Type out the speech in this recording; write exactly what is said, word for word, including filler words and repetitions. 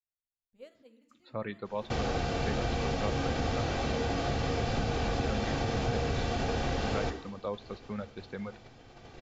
Sorry, dopo spiegato räägid oma taustast, tunnetest ja mõtetest.